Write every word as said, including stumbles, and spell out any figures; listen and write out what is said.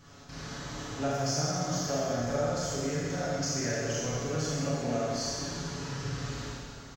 La façana on es troba l'entrada s'orienta a migdia i les obertures són regulars.